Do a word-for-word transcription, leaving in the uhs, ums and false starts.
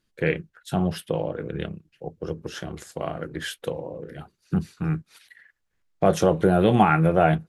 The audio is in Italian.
Ok, facciamo storia, vediamo un po' cosa possiamo fare di storia. Faccio la prima domanda, dai.